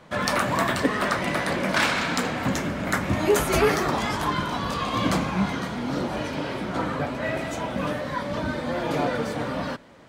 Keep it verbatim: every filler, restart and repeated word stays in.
You see?